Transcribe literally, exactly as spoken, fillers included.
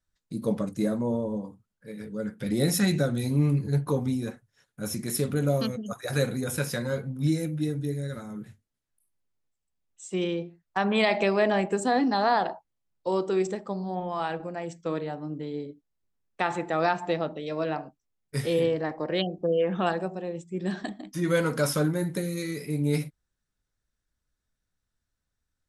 y compartíamos, eh, bueno, experiencias y también eh, comida. Así que siempre los, los días de río se hacían a- bien, bien, bien agradables. Sí. Ah, mira, qué bueno. ¿Y tú sabes nadar? ¿O tuviste como alguna historia donde casi te ahogaste o te llevó la, eh, la corriente o algo por el estilo? Sí, bueno, casualmente en